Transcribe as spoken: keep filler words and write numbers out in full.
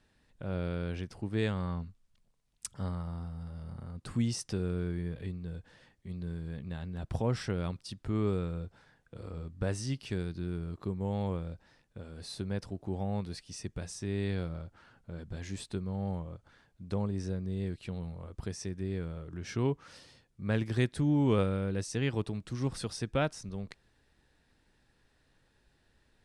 Euh, j'ai trouvé un, un, un twist, euh, une, une, une, une approche un petit peu euh, euh, basique de comment euh, euh, se mettre au courant de ce qui s'est passé euh, euh, bah justement euh, dans les années qui ont précédé euh, le show. Malgré tout, euh, la série retombe toujours sur ses pattes, donc